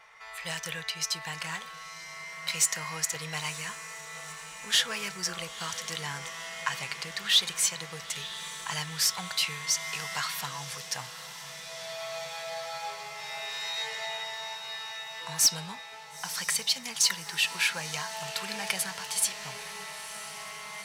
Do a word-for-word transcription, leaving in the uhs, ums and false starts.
Fleur de lotus du Bengale, cristaux roses de l'Himalaya, Ushuaïa vous ouvre les portes de l'Inde avec de douces élixirs de beauté à la mousse onctueuse et au parfum envoûtant. En ce moment, offre exceptionnelle sur les douches Ushuaïa dans tous les magasins participants.